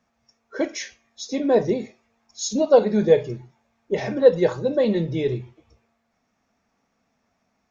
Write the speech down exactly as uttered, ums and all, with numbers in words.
Kečč, s timmad-ik, tessneḍ agdud-agi, iḥemmel ad yexdem ayen n diri.